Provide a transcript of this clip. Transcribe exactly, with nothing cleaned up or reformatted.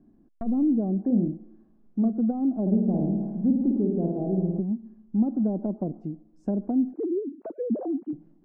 अब हम जानते हैं मतदान अधिकारी द्वितीय के क्या कार्य होते हैं। मतदाता पर्ची, सरपंच